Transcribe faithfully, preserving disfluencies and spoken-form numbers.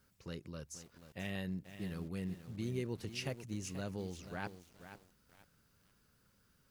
platelets. And, you know, when being able to check these levels rapidly